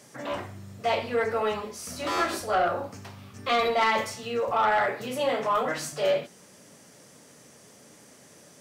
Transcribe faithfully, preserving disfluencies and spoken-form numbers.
that you are going super slow and that you are using a longer stitch.